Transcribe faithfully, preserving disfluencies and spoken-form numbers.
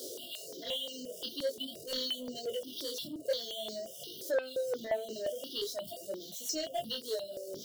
and it will be a notification pane for my notifications when I release the video.